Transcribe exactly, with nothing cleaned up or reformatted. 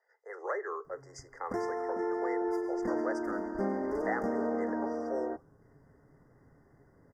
A writer of D C Comics like Harley Quinn, All-Star Western, Batman, and a whole